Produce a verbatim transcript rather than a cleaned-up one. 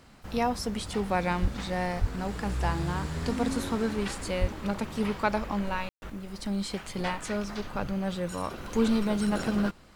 Ja osobiście uważam, że nauka zdalna to bardzo słabe wyjście. Na takich wykładach online nie wyciągnie się tyle, co z wykładu na żywo. Później będzie na pewno